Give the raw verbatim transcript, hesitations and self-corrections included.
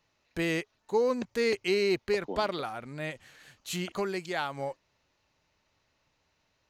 Giuseppe Conte, e per Conte. parlarne ci colleghiamo